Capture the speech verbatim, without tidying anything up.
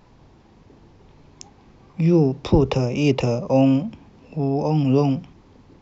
You put it on 乌龙